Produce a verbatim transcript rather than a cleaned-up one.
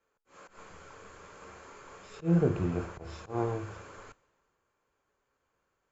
сергиев посад